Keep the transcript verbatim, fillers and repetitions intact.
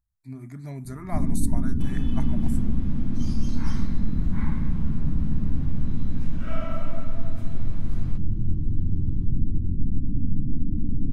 جبنه موتزاريلا على نص معلقه ايه لحمه مفرومه.